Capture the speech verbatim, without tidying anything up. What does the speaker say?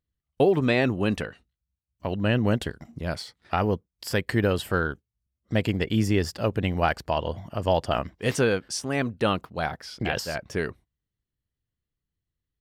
Old Man Winter. Old Man Winter, yes. I will say kudos for making the easiest opening wax bottle of all time. It's a slam dunk wax yes. at that, too.